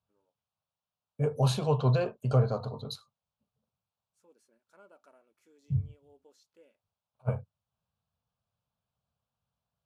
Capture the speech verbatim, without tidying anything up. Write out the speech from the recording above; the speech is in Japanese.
え、お仕事で行かれたってことですか？そうですね、カナダからの求人に応募してはい。